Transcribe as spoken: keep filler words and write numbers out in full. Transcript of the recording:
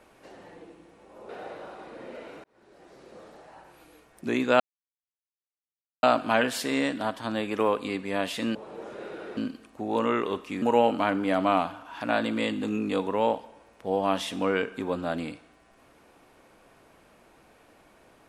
너희가 말세에 나타내기로 예비하신 구원을 얻기 위함으로 말미암아 하나님의 능력으로 보호하심을 입었나니